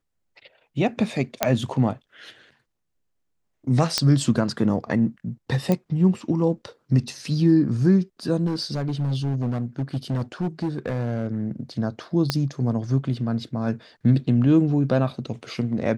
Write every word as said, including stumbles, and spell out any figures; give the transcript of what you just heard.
Ja, perfekt. Also, guck mal. Was willst du ganz genau? Einen perfekten Jungsurlaub mit viel Wildnis, sage ich mal so, wo man wirklich die Natur, ge- ähm, die Natur sieht, wo man auch wirklich manchmal mitten im Nirgendwo übernachtet, auf bestimmten